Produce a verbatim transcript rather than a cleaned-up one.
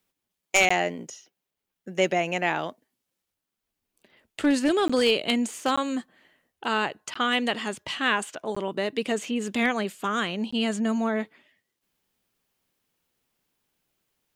and they bang it out. Presumably in some uh, time that has passed a little bit, because he's apparently fine. He has no more